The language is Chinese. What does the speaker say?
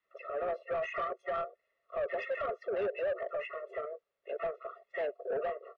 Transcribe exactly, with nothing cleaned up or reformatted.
调料需要刷浆，哦，但是上次我也没有买到刷浆，没办法，在国外嘛，